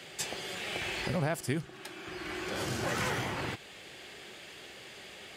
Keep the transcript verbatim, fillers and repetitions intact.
I don't have to.